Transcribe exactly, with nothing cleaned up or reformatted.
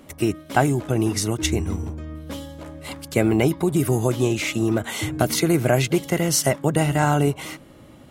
svědky tajuplných zločinů. K těm nejpodivuhodnějším patřily vraždy, které se odehrály